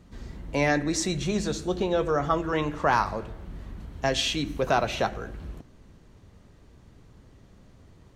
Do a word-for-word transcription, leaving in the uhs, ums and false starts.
And we see Jesus looking over a hungering crowd as sheep without a shepherd.